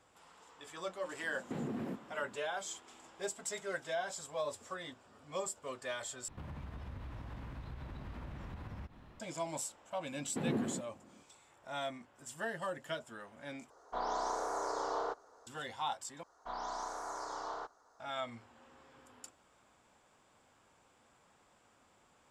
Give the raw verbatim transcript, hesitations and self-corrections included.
If you look over here at our dash, this particular dash, as well as pretty most boat dashes, this thing's almost probably an inch thick or so. Um, it's very hard to cut through, and it's very hot, so you don't. Um,